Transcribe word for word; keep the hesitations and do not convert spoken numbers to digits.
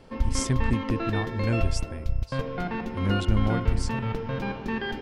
He simply did not notice things, and there was no more to be said.